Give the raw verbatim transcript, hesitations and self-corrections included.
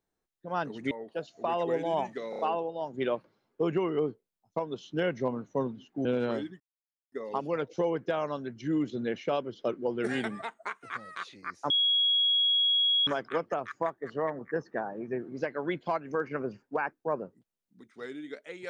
Come on, Vito. Just follow along. Follow along, Vito. Oh, Joey, I found the snare drum in front of the school. Uh, go. I'm going to throw it down on the Jews in their Shabbos hut while they're eating. Oh, jeez. I'm like, what the fuck is wrong with this guy? He's, a, he's like a retarded version of his whack brother. Which way did he go? Hey,